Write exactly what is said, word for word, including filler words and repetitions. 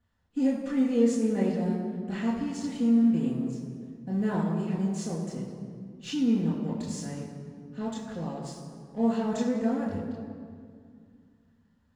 He had previously made her the happiest of human beings, and now he had insulted. She knew not what to say, how to class, or how to regard it.